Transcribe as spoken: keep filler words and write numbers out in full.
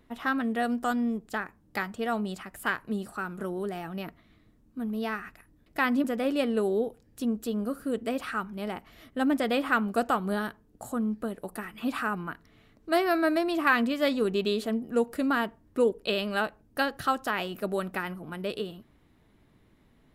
ถ้ามันเริ่มต้นจากการที่เรามีทักษะมีความรู้แล้วเนี่ยมันไม่ยากการที่จะได้เรียนรู้จริงๆก็คือได้ทำนี่แหละแล้วมันจะได้ทำก็ต่อเมื่อคนเปิดโอกาสให้ทำอ่ะไม่มันไม่มีทางที่จะอยู่ดีๆฉันลุกขึ้นมาปลูกเองแล้วก็เข้าใจกระบวนการของมันได้เอง